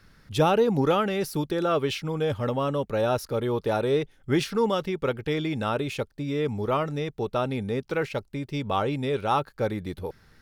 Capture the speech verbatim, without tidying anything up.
જ્યારે મુરાણે સૂતેલા વિષ્ણુને હણવાનો પ્રયાસ કર્યો ત્યારે વિષ્ણુમાંથી પ્રગટેલી નારી શક્તિએ મુરાણને પોતાની નેત્ર શક્તિથી બાળીને રાખ કરી દીધો.